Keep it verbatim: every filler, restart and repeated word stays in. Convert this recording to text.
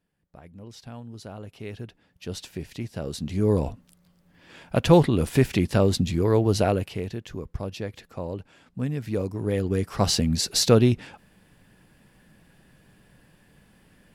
Bagnallstown was allocated just fifty thousand euro. A total of fifty thousand euro was allocated to a project called Muinneviog Railway Crossings Study